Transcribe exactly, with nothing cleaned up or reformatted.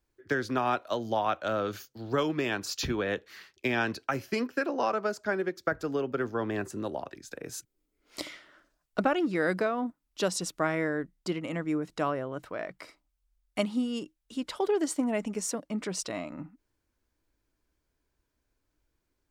there's not a lot of romance to it. And I think that a lot of us kind of expect a little bit of romance in the law these days. About a year ago, Justice Breyer did an interview with Dahlia Lithwick, and he he told her this thing that I think is so interesting.